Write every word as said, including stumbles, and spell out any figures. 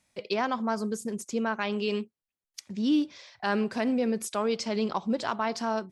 eher nochmal so ein bisschen ins Thema reingehen. Wie ähm, können wir mit Storytelling auch Mitarbeiter